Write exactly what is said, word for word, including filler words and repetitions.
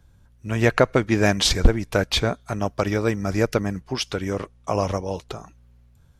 No hi ha cap evidència d'habitatge en el període immediatament posterior a la revolta.